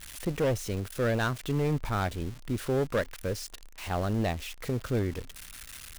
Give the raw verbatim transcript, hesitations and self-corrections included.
for dressing for an afternoon party before breakfast, Helen Nash concluded.